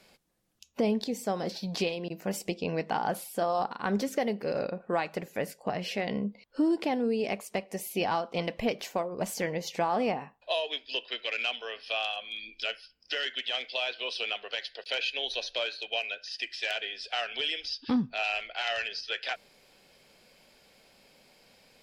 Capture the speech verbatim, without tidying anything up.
Thank you so much, Jamie, for speaking with us. So I'm just going to go right to the first question. Who can we expect to see out in the pitch for Western Australia? Oh, we've, look, we've got a number of um, very good young players, but also a number of ex-professionals. I suppose the one that sticks out is Aaron Williams. Mm. Um, Aaron is the captain